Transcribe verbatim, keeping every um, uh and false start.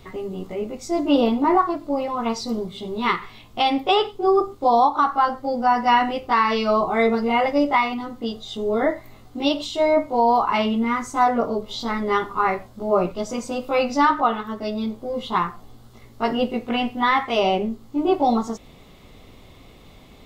Dito. Ibig sabihin, malaki po yung resolution niya. And take note po, kapag po gagamit tayo or maglalagay tayo ng picture, make sure po ay nasa loob siya ng artboard. Kasi say for example, nakaganyan po siya. Pag ipiprint natin, hindi po masas